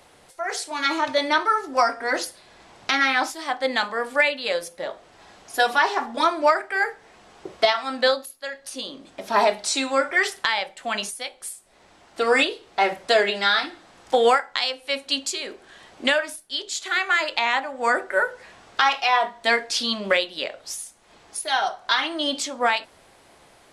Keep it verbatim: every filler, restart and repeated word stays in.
First one, I have the number of workers, and I also have the number of radios built. So if I have one worker, that one builds thirteen. If I have two workers, I have twenty-six. Three, I have thirty-nine. Four, I have fifty-two. Notice each time I add a worker, I add thirteen radios. So I need to write